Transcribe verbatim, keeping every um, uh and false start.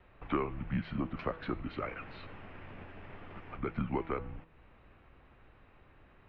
turn the pieces of the facts and the science. That is what I'm